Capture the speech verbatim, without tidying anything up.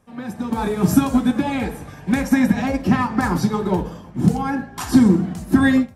Don't mess nobody else up with the dance. Next thing is the eight count bounce. You're gonna go one, two, three.